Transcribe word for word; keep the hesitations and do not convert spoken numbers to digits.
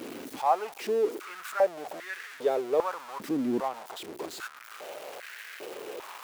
حالت چھُ infra nuclear یا لور موٹر نیوران قٕسمُک آسان